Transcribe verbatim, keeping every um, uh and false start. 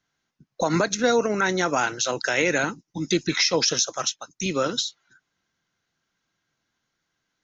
Quan vaig veure un any abans el que era, un típic xou sense perspectives...